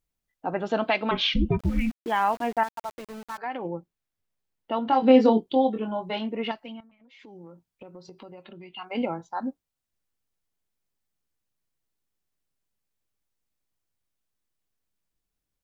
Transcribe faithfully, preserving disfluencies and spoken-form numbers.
Talvez você não pegue uma chuva torrencial, mas acaba pegando uma garoa. Então, talvez outubro, novembro já tenha menos chuva, para você poder aproveitar melhor, sabe?